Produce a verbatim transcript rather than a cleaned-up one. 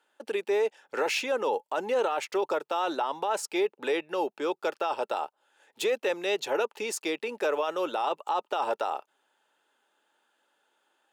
રીતે રશિયનો અન્ય રાષ્ટ્રો કરતાં લાંબા સ્કેટ બ્લેડનો ઉપયોગ કરતા હતા, જે તેમને ઝડપથી સ્કેટિંગ કરવાનો લાભ આપતા હતા.